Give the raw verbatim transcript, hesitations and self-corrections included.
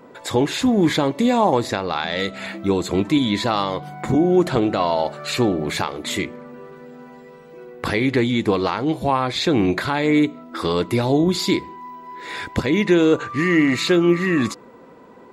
从树上掉下来，又从地上扑腾到树上去，陪着一朵兰花盛开和凋谢，陪着日升日